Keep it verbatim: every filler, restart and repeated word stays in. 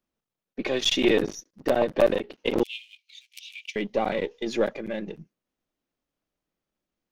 because she is diabetic, a low carbohydrate diet is recommended.